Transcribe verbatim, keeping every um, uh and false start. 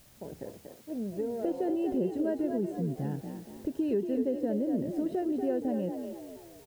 패션이 대중화되고 있습니다. 특히 요즘 패션은 소셜미디어 상에서